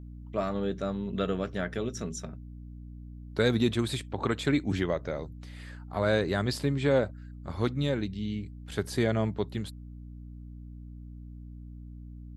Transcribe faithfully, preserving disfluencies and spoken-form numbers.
plánuji tam darovat nějaké licence. To je vidět, že už jsi pokročilý uživatel, ale já myslím, že hodně lidí přeci jenom pod tím